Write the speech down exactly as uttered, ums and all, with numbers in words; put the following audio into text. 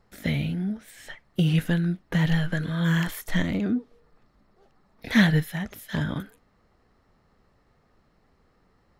things even better than last time. How does that sound?